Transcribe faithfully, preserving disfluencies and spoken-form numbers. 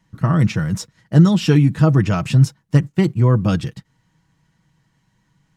car insurance, and they'll show you coverage options that fit your budget.